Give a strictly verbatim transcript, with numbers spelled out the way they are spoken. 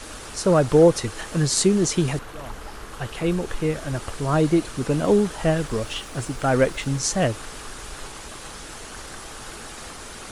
So I bought it, and as soon as he had gone, I came up here and applied it with an old hairbrush as the directions said.